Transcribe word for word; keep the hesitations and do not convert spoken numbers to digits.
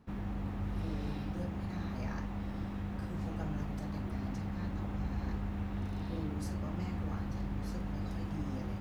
เลือกไม่ได้อ่ะคือคงกำลังจะแต่งงานใช่ไหมแต่ว่าคือรู้สึกว่าแม่หวานจะรู้สึกไม่ค่อยดีอะไร